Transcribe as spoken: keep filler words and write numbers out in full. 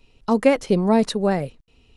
I'll get him right away.